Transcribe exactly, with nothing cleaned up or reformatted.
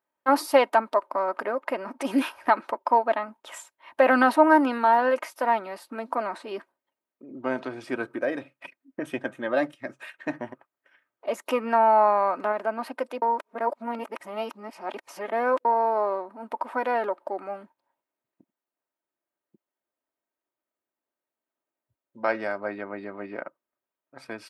No sé tampoco, creo que no tiene tampoco branquias, pero no es un animal extraño, es muy conocido. Bueno, entonces sí respira aire, si no tiene branquias. Es que no, la verdad no sé qué tipo, pero muy necesario, será algo un poco fuera de lo común. Vaya, vaya, vaya, vaya. Entonces